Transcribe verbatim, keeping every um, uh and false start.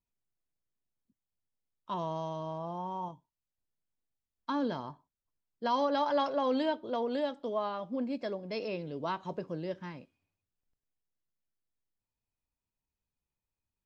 อ๋อเอ้าเหรอแล้วแล้วเราเราเลือกเราเลือกตัวหุ้นที่จะลงได้เองหรือว่าเขาเป็นคนเลือกให้